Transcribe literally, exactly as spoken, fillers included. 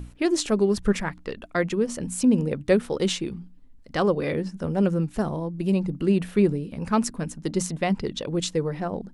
Here the struggle was protracted, arduous, and seemingly of doubtful issue. The Delawares, though none of them fell, beginning to bleed freely in consequence of the disadvantage at which they were held,